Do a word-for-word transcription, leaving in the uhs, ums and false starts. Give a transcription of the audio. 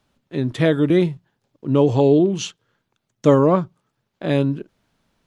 integrity, no holes, thorough, and